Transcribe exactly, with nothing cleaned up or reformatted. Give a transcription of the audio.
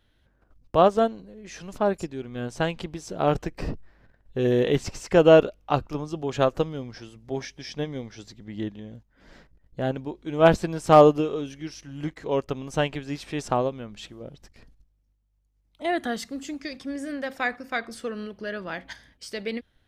Bazen şunu fark ediyorum, yani sanki biz artık e, eskisi kadar aklımızı boşaltamıyormuşuz, boş düşünemiyormuşuz gibi geliyor. Yani bu üniversitenin sağladığı özgürlük ortamını sanki bize hiçbir şey sağlamıyormuş gibi artık. Evet aşkım, çünkü ikimizin de farklı farklı sorumlulukları var. İşte benim